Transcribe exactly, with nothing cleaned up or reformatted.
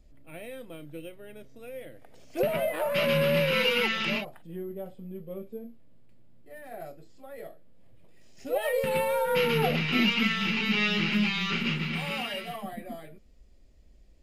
I am. I'm delivering a Slayer. Oh, did you hear we got some new boats in? Yeah, the Slayer. Slayer! Alright, alright, alright.